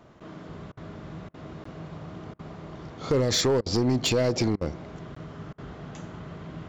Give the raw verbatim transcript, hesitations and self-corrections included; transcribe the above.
Хорошо, замечательно.